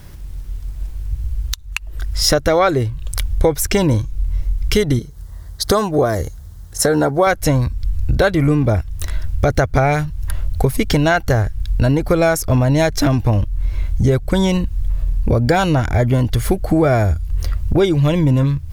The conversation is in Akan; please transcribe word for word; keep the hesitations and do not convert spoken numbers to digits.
Shatta Wale, Pop Skinny, Kiddy, Stonebwoy, Selena Boateng, Daddy Lumba, Patapaa, Kofi Kinata na Nicholas Omania Champon ye kunyin wa Ghana adwentofoku a wayi hwan minim